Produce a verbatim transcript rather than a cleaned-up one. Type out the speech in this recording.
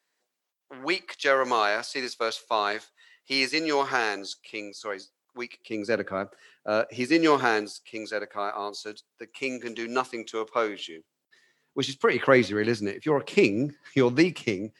weak Jeremiah, see this verse five, he is in your hands, King, sorry, weak King Zedekiah. Uh, he's in your hands, King Zedekiah answered. The king can do nothing to oppose you. Which is pretty crazy, really, isn't it? If you're a king, you're the king,